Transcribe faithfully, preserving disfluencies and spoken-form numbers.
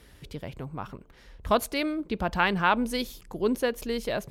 die Rechnung machen. Trotzdem, die Parteien haben sich grundsätzlich erstmal